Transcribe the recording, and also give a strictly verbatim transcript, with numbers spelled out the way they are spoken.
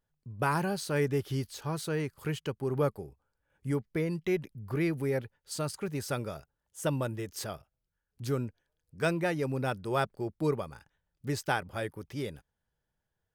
बाह्र सयदेखि छ सय ख्रिस्टपूर्वको यो पेन्टेड ग्रे वेयर संस्कृतिसँग सम्बन्धित छ, जुन गङ्गा यमुना दोआबको पूर्वमा विस्तार भएको थिएन।